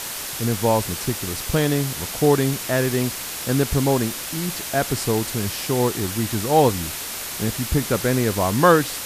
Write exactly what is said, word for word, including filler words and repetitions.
It involves meticulous planning, recording, editing, and then promoting each episode to ensure it reaches all of you. And if you picked up any of our merch,